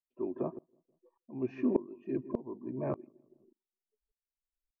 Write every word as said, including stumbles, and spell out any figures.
daughter, and was sure that she had probably married.